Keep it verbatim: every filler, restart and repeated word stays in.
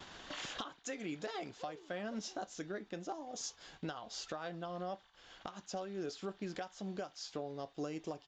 Hot diggity dang, fight fans, that's the great Gonzalez. Now, striding on up, I tell you, this rookie's got some guts, strolling up late like